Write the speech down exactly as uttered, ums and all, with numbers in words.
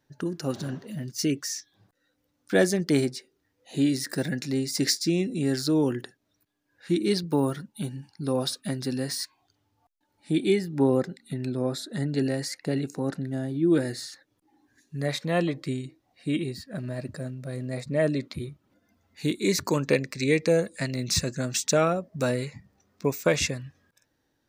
two thousand six. Present age. He is currently sixteen years old. He is born in Los Angeles. He is born in Los Angeles, California, U S. Nationality. He is American by nationality. He is content creator and Instagram star by profession.